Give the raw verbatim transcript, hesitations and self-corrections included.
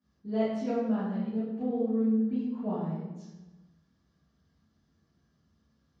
Let your manner in a ball room be quiet.